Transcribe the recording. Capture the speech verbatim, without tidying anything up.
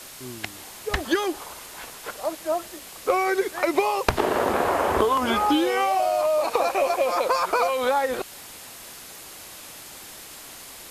Yo! Yo! Achter, achter! Nee, niet! Hij valt! Oh, de ja! Oh, rijden!